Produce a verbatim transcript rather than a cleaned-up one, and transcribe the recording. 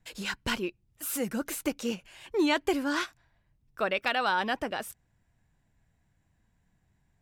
やっぱりすごく素敵。似合ってるわ。これからはあなたが